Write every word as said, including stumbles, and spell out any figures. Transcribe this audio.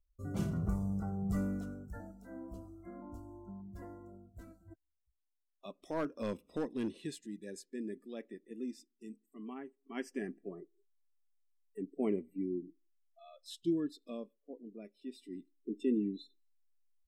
A part of Portland history that's been neglected, at least in, from my, my standpoint and point of view, uh, stewards of Portland Black history continues